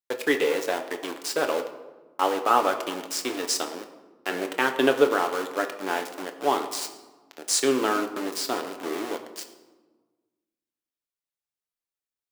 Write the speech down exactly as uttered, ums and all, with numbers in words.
For three days after he was settled, Ali Baba came to see his son, and the captain of the robbers recognized him at once, but soon learned from his son who he was.